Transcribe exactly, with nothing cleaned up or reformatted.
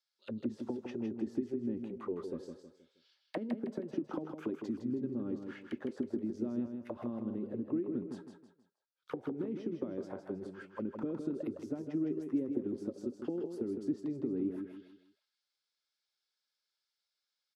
and dysfunctional decision-making process. Any potential conflict is minimized because of the desire for harmony and agreement. Confirmation bias happens when a person exaggerates the evidence that supports their existing belief